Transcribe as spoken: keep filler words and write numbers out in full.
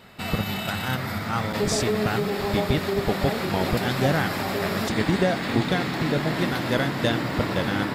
permintaan Al-Sintan, bibit, pupuk maupun anggaran. Karena jika tidak, bukan tidak mungkin anggaran dan pendanaan